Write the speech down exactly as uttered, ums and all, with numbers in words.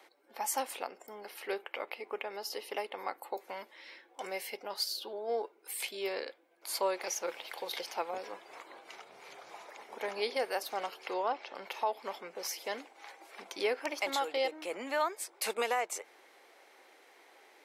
Wasserpflanzen gepflückt. Okay, gut, dann müsste ich vielleicht noch mal gucken. Und mir fehlt noch so viel Zeug, das ist wirklich gruselig teilweise. Gut, dann gehe ich jetzt erstmal nach dort und tauche noch ein bisschen. Mit ihr könnte ich noch mal reden. Kennen wir uns? Tut mir leid.